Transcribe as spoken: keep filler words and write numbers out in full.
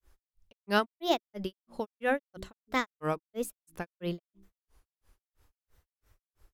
টেঙামুৰি এটা দি শৰীৰৰ জঠৰতা আঁতৰাবলৈ চেষ্টা কৰিলে।